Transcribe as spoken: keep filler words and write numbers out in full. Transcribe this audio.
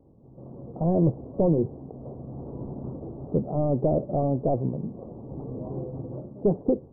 I am astonished that our, go- our government just sits